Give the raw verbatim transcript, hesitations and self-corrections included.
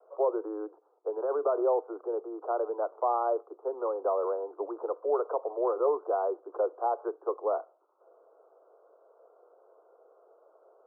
for other dudes, and then everybody else is going to be kind of in that five to ten million dollar range, but we can afford a couple more of those guys because Patrick took less.